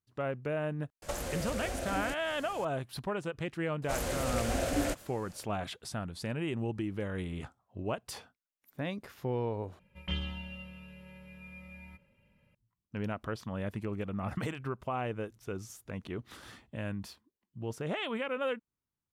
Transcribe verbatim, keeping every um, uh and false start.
by Ben. Until next time, oh, uh, support us at patreon.com forward slash Sound of Sanity, and we'll be very, what? Thankful. Maybe not personally. I think you'll get an automated reply that says thank you. And we'll say, hey, we got another